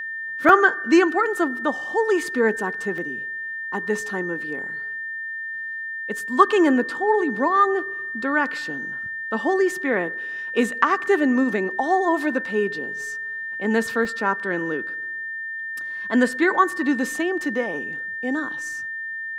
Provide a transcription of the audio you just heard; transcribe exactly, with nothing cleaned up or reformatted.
from the importance of the Holy Spirit's activity at this time of year. It's looking in the totally wrong direction. The Holy Spirit is active and moving all over the pages in this first chapter in Luke. And the Spirit wants to do the same today in us.